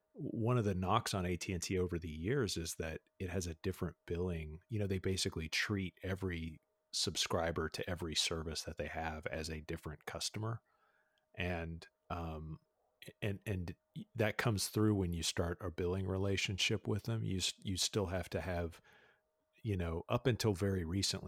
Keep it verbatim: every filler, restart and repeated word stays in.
one of the knocks on A T and T over the years is that it has a different billing. You know, they basically treat every subscriber to every service that they have as a different customer. And, um, and, and that comes through when you start a billing relationship with them. You, you still have to have, you know, up until very recently,